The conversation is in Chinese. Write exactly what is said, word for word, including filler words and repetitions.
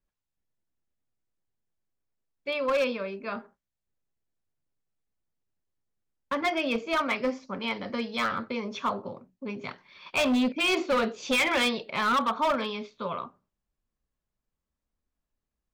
对，我也有一个啊，那个也是要买个锁链的，都一样，被人撬过。我跟你讲，哎，你可以锁前轮，然后把后轮也锁了。